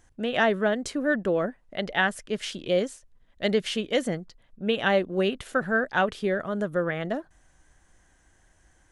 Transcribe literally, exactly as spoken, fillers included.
May I run to her door and ask if she is? And if she isn't, may I wait for her out here on the veranda?